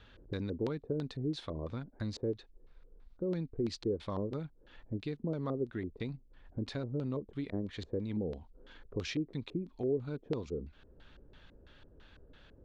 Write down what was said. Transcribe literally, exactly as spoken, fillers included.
Then the boy turned to his father and said, "Go in peace, dear father, and give my mother greeting, and tell her not to be anxious any more, for she can keep all her children."